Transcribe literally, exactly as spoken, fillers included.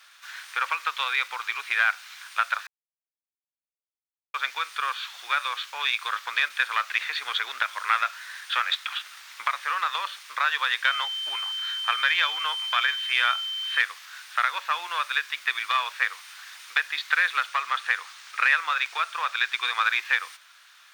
Pero falta todavía por dilucidar la tercera. Los encuentros jugados hoy correspondientes a la trigésima segunda jornada son estos: Barcelona dos, Rayo Vallecano uno, Almería uno, Valencia cero, Zaragoza uno, Athletic de Bilbao cero, Betis tres, Las Palmas cero, Real Madrid cuatro, Atlético de Madrid cero.